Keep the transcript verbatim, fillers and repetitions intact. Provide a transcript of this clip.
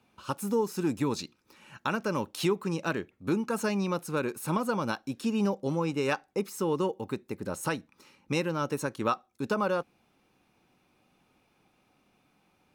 発動する行事、あなたの記憶にある文化祭にまつわるさまざまなイキリの思い出やエピソードを送ってください。メールの宛先は歌丸